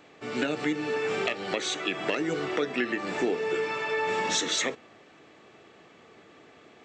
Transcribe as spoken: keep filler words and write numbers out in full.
namin ang mas ibayong paglilingkod sa